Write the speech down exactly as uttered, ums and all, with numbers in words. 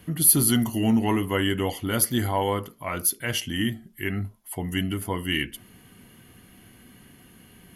Berühmteste Synchronrolle war jedoch Leslie Howard als Ashley in "Vom Winde verweht".